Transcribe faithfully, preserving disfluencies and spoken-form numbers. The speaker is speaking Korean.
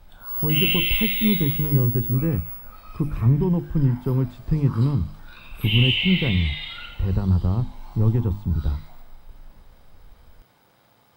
어, 이제 곧 팔순이 되시는 연세신데 그 강도 높은 일정을 지탱해주는 그분의 심장이 대단하다 여겨졌습니다.